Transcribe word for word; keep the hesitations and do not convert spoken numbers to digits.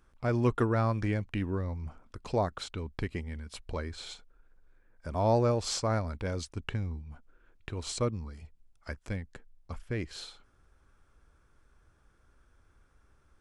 I look around the empty room, the clock still ticking in its place, and all else silent as the tomb, till suddenly I think a face.